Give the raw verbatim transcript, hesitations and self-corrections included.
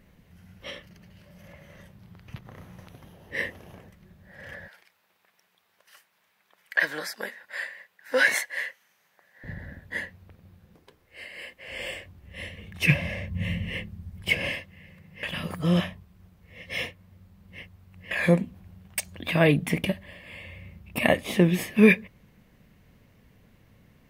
I've lost my voice. I'm trying to ca- catch some sort.